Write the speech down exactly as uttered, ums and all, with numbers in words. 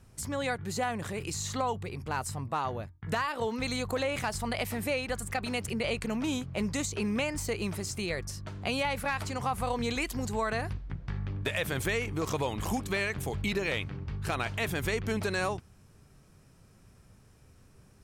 zes miljard bezuinigen is slopen in plaats van bouwen. Daarom willen je collega's van de F N V dat het kabinet in de economie en dus in mensen investeert. En jij vraagt je nog af waarom je lid moet worden? De F N V wil gewoon goed werk voor iedereen. Ga naar f n v punt n l